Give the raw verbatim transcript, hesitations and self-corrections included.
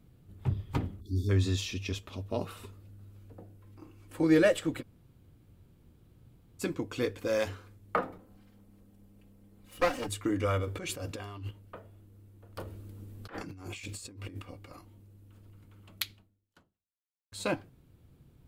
The hoses should just pop off. For the electrical, simple clip there, flathead screwdriver, push that down, and that should simply pop out. So,